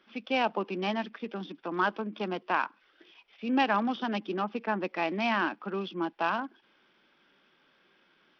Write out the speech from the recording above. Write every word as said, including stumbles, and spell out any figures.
από την έναρξη των συμπτωμάτων και μετά. Σήμερα όμως ανακοινώθηκαν δεκαεννέα κρούσματα